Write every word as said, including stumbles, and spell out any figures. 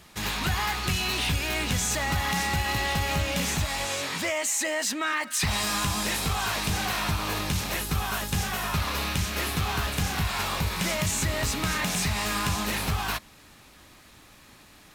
Let me hear you say, this is my town. It's my town. It's my town. It's my town. This is my town.